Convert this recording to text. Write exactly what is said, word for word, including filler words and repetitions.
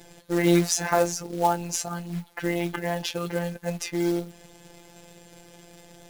Reeves has one son, three grandchildren, and two